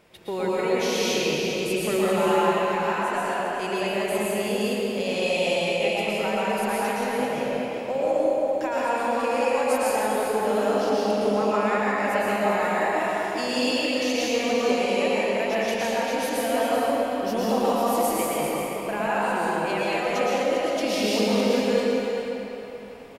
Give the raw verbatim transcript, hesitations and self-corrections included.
Por preencher, por formular, ele vai receber é, formulário no site de venda. Ou, caso não queira, pode estar procurando junto uma marca, fazer uma marca e preencher uma ideia para a gente estar registrando junto ao nosso sistema. O prazo é até o dia trinta de junho de